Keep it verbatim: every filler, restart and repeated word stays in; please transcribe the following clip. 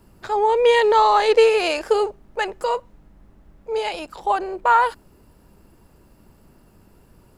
คำว่าเมียน้อยดิคือมันก็เมียอีกคนปะ